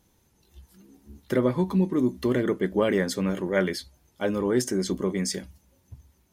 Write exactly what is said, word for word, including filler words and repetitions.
Trabajó como productora agropecuaria en zonas rurales, al noroeste de su provincia.